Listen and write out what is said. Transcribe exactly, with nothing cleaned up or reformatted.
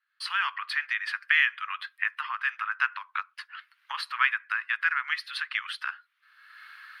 sajaprotsendiliselt veendunud, et tahad endale tätokat, vastuväidete ja terve mõistuse kiuste.